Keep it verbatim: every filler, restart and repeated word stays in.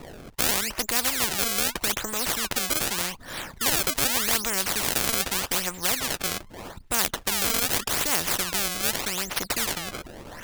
And the government will make their promotion conditional, not upon the number of institutions they have registered, but the known success of the existing institution.